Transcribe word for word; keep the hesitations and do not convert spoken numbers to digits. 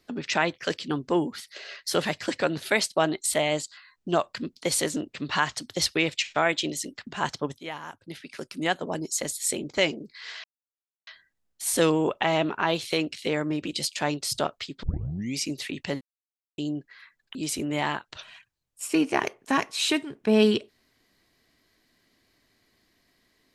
And we've tried clicking on both. So if I click on the first one, it says, not this isn't compatible, this way of charging isn't compatible with the app. And if we click on the other one, it says the same thing. So um, I think they're maybe just trying to stop people using three pin using the app. See, that that shouldn't be